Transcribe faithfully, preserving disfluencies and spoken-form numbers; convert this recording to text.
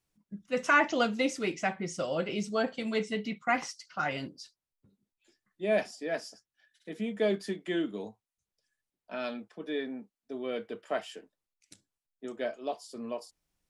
the title of this week's episode is Working with a Depressed Client. Yes, yes. If you go to Google and put in the word depression, you'll get lots and lots